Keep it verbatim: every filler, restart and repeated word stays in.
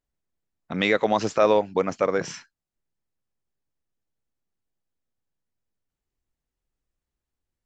Amiga, ¿cómo has estado? Buenas tardes.